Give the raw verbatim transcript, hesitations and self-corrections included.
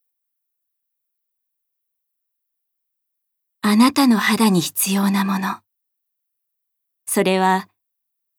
あなたの肌に必要なもの。それは